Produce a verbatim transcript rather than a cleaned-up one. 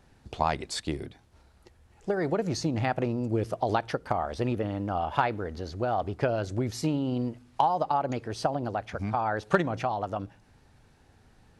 Supply gets skewed. Larry, what have you seen happening with electric cars and even uh, hybrids as well? Because we've seen all the automakers selling electric mm-hmm. cars, pretty much all of them,